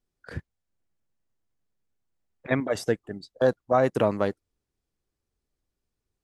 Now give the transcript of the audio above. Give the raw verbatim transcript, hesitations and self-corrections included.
En başta gittiğimiz. Evet, White Run, White.